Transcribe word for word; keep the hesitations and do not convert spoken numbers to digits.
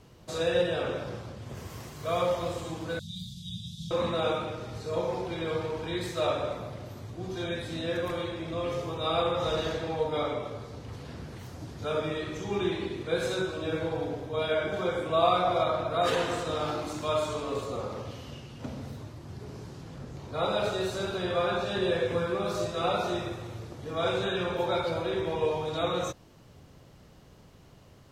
Senha, kako su predstavljena se okupili oko Hrista, učenici njegovi i mnoštvo naroda njegovoga, da bi čuli besedu njegovu, koja je uvek blaga, radosna i spasonosna. Današnje sveto evanđelje koje nosi naziv Evanđelje o bogatom ribolovu i nalazi